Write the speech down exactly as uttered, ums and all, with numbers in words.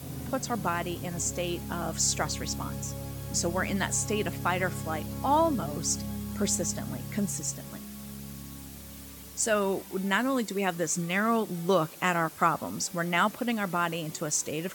puts our body in a state of stress response. So we're in that state of fight or flight almost persistently, consistently. So not only do we have this narrow look at our problems, we're now putting our body into a state of